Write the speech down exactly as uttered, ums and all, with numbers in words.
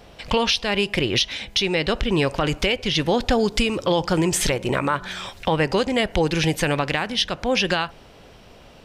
kloštar i križ, čime je doprinio kvaliteti života u tim lokalnim sredinama. Ove godine podružnica Nova Gradiška Požega